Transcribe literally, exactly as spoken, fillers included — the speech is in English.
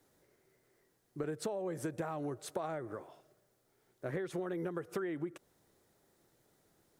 But it's always a downward spiral. Now here's warning number three. We